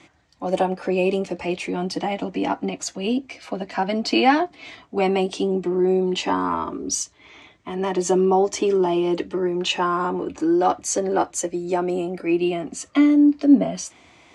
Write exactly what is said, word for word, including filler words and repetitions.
or that I'm creating for Patreon today. It'll be up next week for the Coven tier. We're making broom charms. And that is a multi-layered broom charm with lots and lots of yummy ingredients and the mess.